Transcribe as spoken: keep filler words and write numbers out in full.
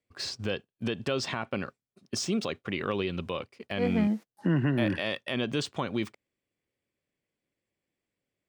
that that does happen. It seems like pretty early in the book, and mm-hmm. Mm-hmm. and, and at this point we've